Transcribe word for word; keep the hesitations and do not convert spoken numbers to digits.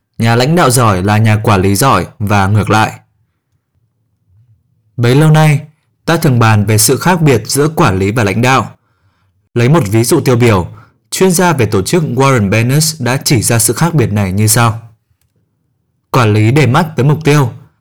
Nhà lãnh đạo giỏi là nhà quản lý giỏi và ngược lại. Bấy lâu nay, ta thường bàn về sự khác biệt giữa quản lý và lãnh đạo. Lấy một ví dụ tiêu biểu, chuyên gia về tổ chức Warren Bennis đã chỉ ra sự khác biệt này như sau. Quản lý để mắt tới mục tiêu,